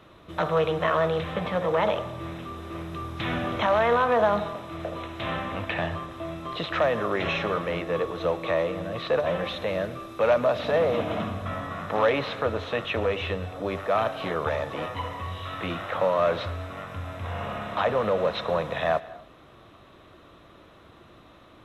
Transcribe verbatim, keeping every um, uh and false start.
avoiding Melanie until the wedding. Tell her I love her, though. Okay. Just trying to reassure me that it was okay, and I said, I understand. But I must say, brace for the situation we've got here, Randy, because I don't know what's going to happen.